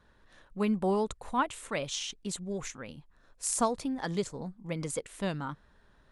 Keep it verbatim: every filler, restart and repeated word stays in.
When boiled quite fresh is watery. Salting a little renders it firmer.